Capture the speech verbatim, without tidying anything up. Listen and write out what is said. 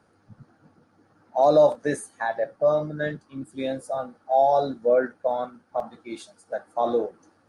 All of this had a permanent influence on all Worldcon publications that followed.